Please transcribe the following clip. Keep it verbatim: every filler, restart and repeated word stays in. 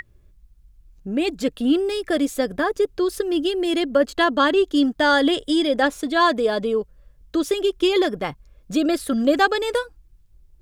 में जकीन नेईं करी सकदा जे तुस मिगी मेरे बजटा बाह्‌री कीमता आह्‌ले हीरे दा सुझाऽ देआ दे ओ! तुसें गी केह् लगदा ऐ जे में सुन्ने दा बने दां?